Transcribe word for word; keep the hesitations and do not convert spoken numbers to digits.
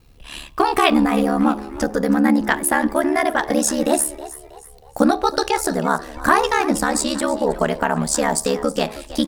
今回の内容もちょっとでも何か参考になれば嬉しいです。このポッドキャストでは海外の最新情報をこれからもシェアしていくけ、聞き